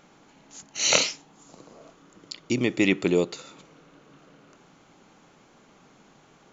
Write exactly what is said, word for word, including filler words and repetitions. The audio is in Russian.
имя переплет